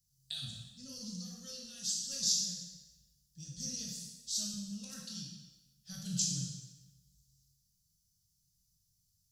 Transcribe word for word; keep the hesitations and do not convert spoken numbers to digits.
ever. You know, you've got a really nice place here. Be a pity if some malarkey happened to it.